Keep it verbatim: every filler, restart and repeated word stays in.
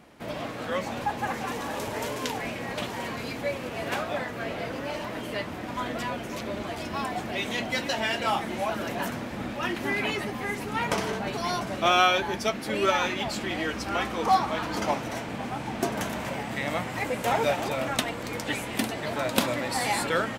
Girls? Are you bringing it out or am I getting it? He said, come on down to school. Hey, Nick, get the hand off. one thirty is the first one? Uh, it's up to uh, Eat Street here. It's Michael's, Michael's spot. Okay, Emma? Give that, uh, give that uh, nice stir.